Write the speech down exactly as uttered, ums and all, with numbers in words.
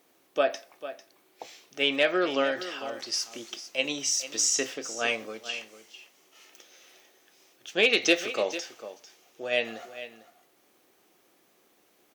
But but they never they learned never how learned to speak how to any specific, specific language, language, which made it difficult, made it difficult when, when